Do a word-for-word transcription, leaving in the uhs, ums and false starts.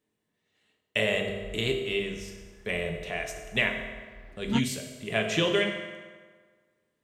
And it is fantastic. Now, like you said, do you have children?